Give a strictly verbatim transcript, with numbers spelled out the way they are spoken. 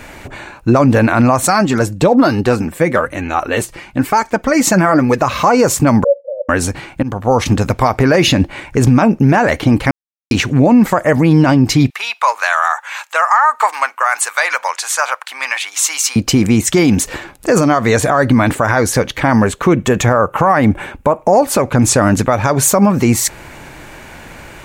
London and Los Angeles. Dublin doesn't figure in that list. In fact, the place in Ireland with the highest number of farmers in proportion to the population is Mount Mellick in County Laois, one for every ninety people there are. There are government grants available to set up community C C T V schemes. There's an obvious argument for how such cameras could deter crime, but also concerns about how some of these